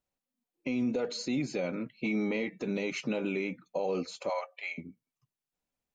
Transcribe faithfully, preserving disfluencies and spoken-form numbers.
In that season, he made the National League All-Star team.